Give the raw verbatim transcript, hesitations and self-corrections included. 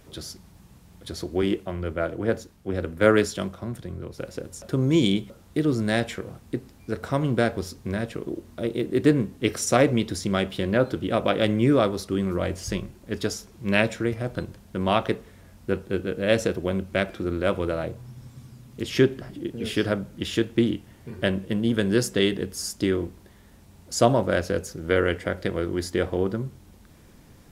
just just way undervalued. We had we had a very strong confidence in those assets. To me, it was natural. It the coming back was natural. I, it, it didn't excite me to see my P and L to be up. I, I knew I was doing the right thing. It just naturally happened. The market, the, the, the asset went back to the level that I it should it yes. should have it should be. Mm-hmm. And and even this date, it's still some of the assets very attractive. We still hold them.